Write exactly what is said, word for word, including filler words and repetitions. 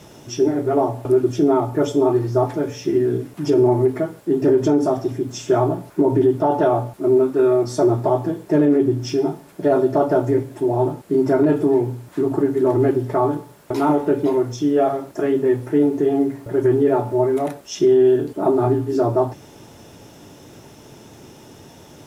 de la medicina personalizată și genomică, inteligența artificială, mobilitatea în sănătate, telemedicină, realitatea virtuală, internetul lucrurilor medicale, nanotehnologia, trei D printing, prevenirea bolilor și analiza datelor.